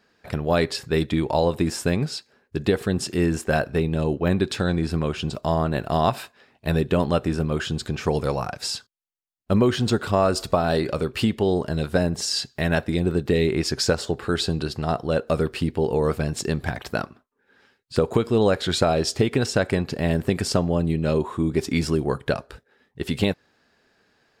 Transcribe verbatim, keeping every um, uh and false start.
and white, they do all of these things. The difference is that they know when to turn these emotions on and off, and they don't let these emotions control their lives. Emotions are caused by other people and events, and at the end of the day, a successful person does not let other people or events impact them. So quick little exercise, take in a second and think of someone you know who gets easily worked up. If you can't